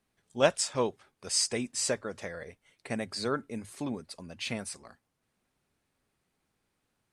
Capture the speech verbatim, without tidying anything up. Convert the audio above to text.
Let's hope the State Secretary can exert influence on the Chancellor.